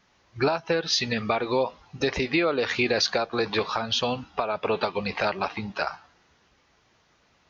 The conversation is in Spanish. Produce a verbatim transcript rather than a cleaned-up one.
Glazer, sin embargo, decidió elegir a Scarlett Johansson para protagonizar la cinta.